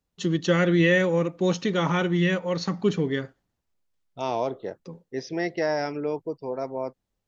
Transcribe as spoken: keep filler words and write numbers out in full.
उच्च विचार भी है और पौष्टिक आहार भी है और सब कुछ हो गया। हाँ और क्या। तो इसमें क्या है, हम लोगों को थोड़ा बहुत